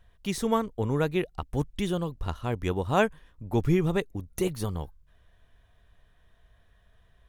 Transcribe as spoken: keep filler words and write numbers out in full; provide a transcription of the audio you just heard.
কিছুমান অনুৰাগীৰ আপত্তিজনক ভাষাৰ ব্যৱহাৰ গভীৰভাৱে উদ্বেগজনক।